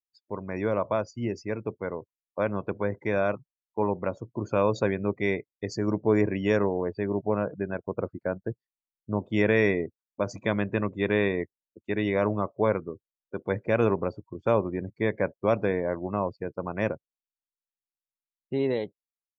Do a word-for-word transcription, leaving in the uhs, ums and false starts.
por medio de la paz, sí, es cierto, pero bueno, no te puedes quedar con los brazos cruzados sabiendo que ese grupo guerrillero o ese grupo na- de narcotraficantes no quiere, básicamente no quiere, no quiere llegar a un acuerdo. Te puedes quedar de los brazos cruzados, tú tienes que, que actuar de alguna o cierta manera. Sí, de hecho.